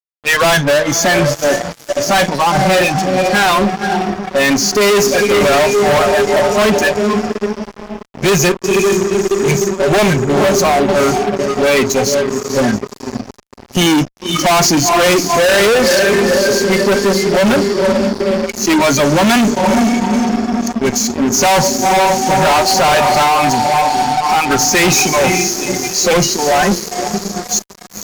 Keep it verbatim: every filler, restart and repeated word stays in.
When he arrived there, he sends the disciples on ahead into the town and stays at the well for an appointed visit with a woman who was on her way just then. He crosses great barriers to speak with this woman. She was a woman, which in itself was outside bounds of conversational social life.